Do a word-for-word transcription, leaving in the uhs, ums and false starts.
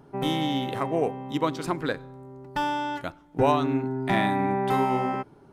E하고 이번 줄 삼 플랫. 그러니까 one and two